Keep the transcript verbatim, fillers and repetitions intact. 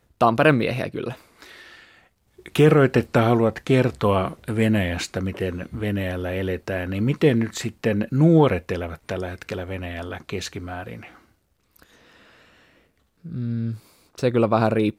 Tampereen miehiä kyllä. Kerroit, että haluat kertoa Venäjästä, miten Venäjällä eletään, niin miten nyt sitten nuoret elävät tällä hetkellä Venäjällä keskimäärin? Mm, se kyllä vähän